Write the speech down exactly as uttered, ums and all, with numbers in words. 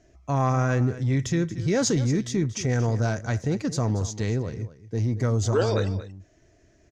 on YouTube. He has a YouTube channel that I think it's almost daily that he goes on. Really? And,